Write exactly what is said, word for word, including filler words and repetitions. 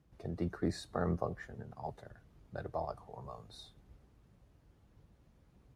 can decrease sperm function and alter metabolic hormones.